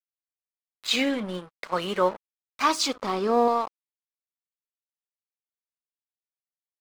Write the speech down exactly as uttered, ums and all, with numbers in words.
十人十色、多種多様。